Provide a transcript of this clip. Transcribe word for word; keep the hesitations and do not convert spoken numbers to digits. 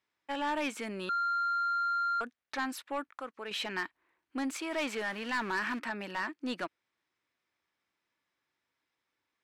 केराला रायजोनि ट्रान्सपोर्ट कर्परेशनआ मोनसे रायजोआरि लामा हान्थामेला निगम।